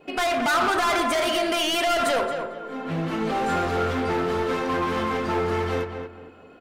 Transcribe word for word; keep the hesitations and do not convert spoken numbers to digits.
Bomb దాడి జరిగింది ఈ రోజు.